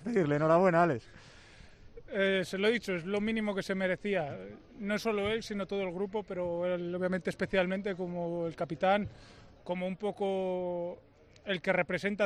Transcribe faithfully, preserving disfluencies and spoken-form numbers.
Pedirle enhorabuena, Alex. Eh, se lo he dicho, es lo mínimo que se merecía. No solo él, sino todo el grupo, pero él obviamente especialmente como el capitán, como un poco el que representa